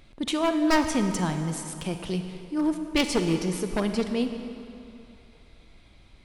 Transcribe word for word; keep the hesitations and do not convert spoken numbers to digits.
But you are not in time, Missus Keckley. You have bitterly disappointed me.